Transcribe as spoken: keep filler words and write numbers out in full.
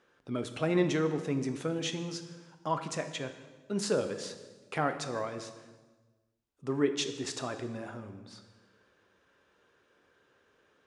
The most plain and durable things in furnishings, architecture and service characterise the rich of this type in their homes.